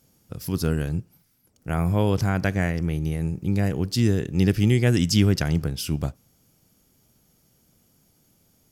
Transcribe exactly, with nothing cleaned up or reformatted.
呃负责人，然后他大概每年应该，我记得你的频率应该是一季会讲一本书吧？